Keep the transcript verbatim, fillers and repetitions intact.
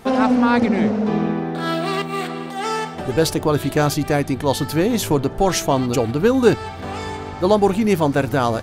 Wat gaan we maken nu? De beste kwalificatietijd in klasse twee is voor de Porsche van John de Wilde. De Lamborghini van der Dalen